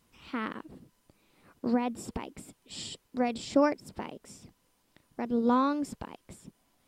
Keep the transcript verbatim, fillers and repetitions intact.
have red spikes, sh red short spikes, red long spikes,